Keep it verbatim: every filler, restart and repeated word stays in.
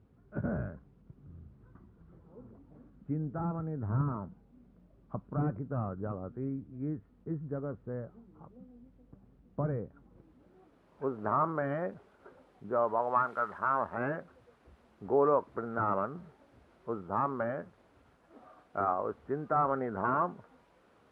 चिंतामणि धाम अपराकित जगत, ये इस जगत से परे उस धाम में जो भगवान का धाम है गोलोक वृंदावन, उस धाम में आ, उस चिंतामणि धाम